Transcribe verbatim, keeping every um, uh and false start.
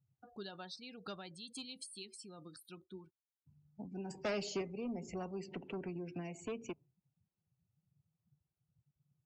куда вошли руководители всех силовых структур. В настоящее время силовые структуры Южной Осетии